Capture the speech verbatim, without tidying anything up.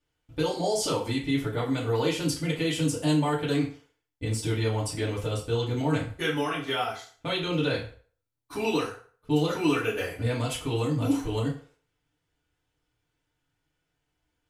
Bill Molso, V P for Government Relations, Communications, and Marketing, in studio once again with us. Bill, good morning. Good morning, Josh. How are you doing today? Cooler. Cooler? Cooler today. Yeah, much cooler, much Ooh. cooler.